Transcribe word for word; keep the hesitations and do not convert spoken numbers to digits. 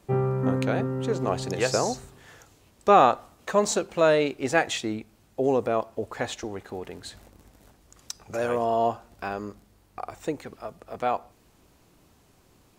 okay, which is nice in yes. itself. But concert play is actually all about orchestral recordings. Okay. There are, um, I think, uh, about